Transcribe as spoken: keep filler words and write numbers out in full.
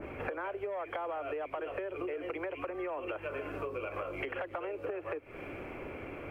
Escenario, acaba de aparecer el primer premio Ondas. Exactamente se